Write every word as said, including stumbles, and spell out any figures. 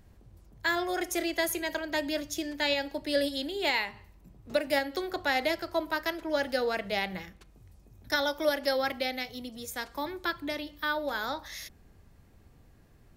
Alur cerita sinetron Takdir Cinta yang kupilih ini ya bergantung kepada kekompakan keluarga Wardana. Kalau keluarga Wardana ini bisa kompak dari awal,